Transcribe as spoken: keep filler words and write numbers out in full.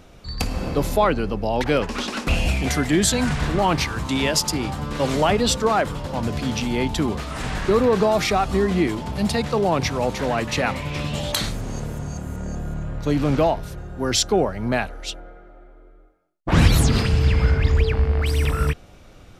the farther the ball goes. Introducing Launcher D S T, the lightest driver on the P G A Tour. Go to a golf shop near you and take the Launcher Ultralight Challenge. Cleveland Golf, where scoring matters.